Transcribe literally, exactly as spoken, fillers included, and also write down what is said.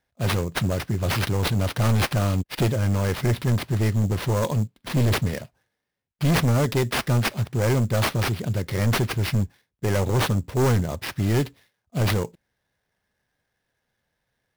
Also zum Beispiel, was ist los in Afghanistan, steht eine neue Flüchtlingsbewegung bevor und vieles mehr. Diesmal geht es ganz aktuell um das, was sich an der Grenze zwischen Belarus und Polen abspielt, also